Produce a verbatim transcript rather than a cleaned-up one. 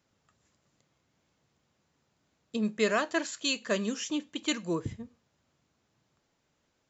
императорские конюшни в петергофе